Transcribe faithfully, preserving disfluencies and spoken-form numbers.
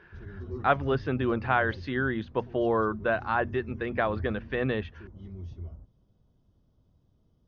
I've listened to entire series before that I didn't think I was going to finish.